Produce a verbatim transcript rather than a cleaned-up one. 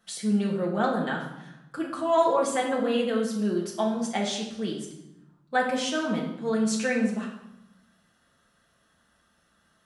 who knew her well enough, could call or send away those moods almost as she pleased, like a showman pulling strings behind.